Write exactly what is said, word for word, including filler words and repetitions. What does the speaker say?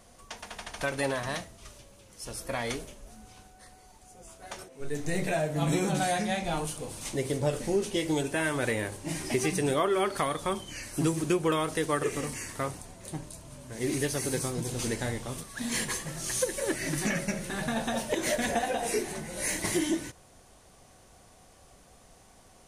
कर देना है सब्सक्राइब। बोले देख रहा है वीडियो लगा क्या उसको। देखिए भरपूर केक मिलता है हमारे यहाँ किसी चीज में। और और खाओ और खाओ, दो दो बड़ा और केक ऑर्डर करो, खाओ। इधर सबको दिखाओ, इधर सबको दिखा के खाओ।